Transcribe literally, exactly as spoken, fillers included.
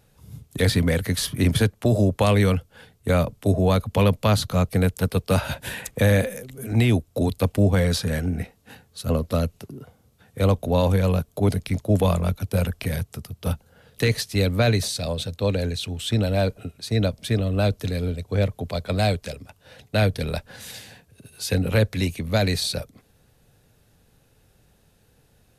esimerkiksi ihmiset puhuu paljon ja puhuu aika paljon paskaakin, että tota, niukkuutta puheeseen, niin sanotaan, että elokuvaohjaajalle kuitenkin kuva on aika tärkeä, että tota, tekstien välissä on se todellisuus. Siinä, näy, siinä, siinä on näyttelijälle niin kuin herkkupaikka näytelmä, näytellä sen repliikin välissä